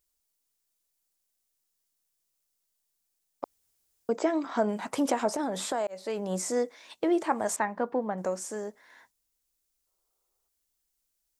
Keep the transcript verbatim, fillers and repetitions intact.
我这样很听起来好像很帅耶，所以你是因为他们三个部门都是